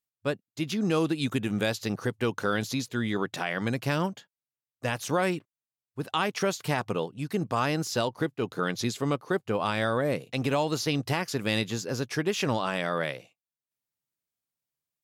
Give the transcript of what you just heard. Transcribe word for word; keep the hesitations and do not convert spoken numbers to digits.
But did you know that you could invest in cryptocurrencies through your retirement account? That's right. With iTrust Capital, you can buy and sell cryptocurrencies from a crypto I R A and get all the same tax advantages as a traditional I R A.